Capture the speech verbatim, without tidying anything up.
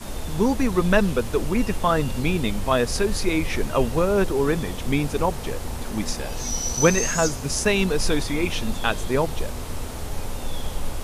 will be remembered that we defined meaning by association. A word or image means an object, we said, when it has the same associations as the object.